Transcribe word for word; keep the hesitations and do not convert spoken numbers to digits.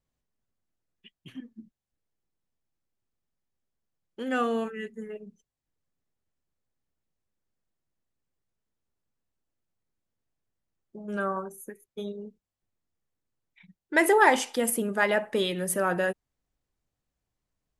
Não, meu Deus. Nossa, sim. Mas eu acho que, assim, vale a pena, sei lá,